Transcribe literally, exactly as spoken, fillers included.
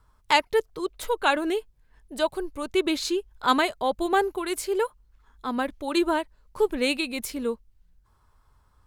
একটা তুচ্ছ কারণে যখন প্রতিবেশী আমায় অপমান করেছিল, আমার পরিবার খুব রেগে গেছিল।